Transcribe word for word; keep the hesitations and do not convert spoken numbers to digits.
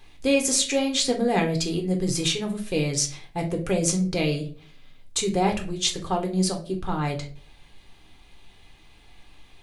There is a strange similarity in the position of affairs at the present day to that which the colonies occupied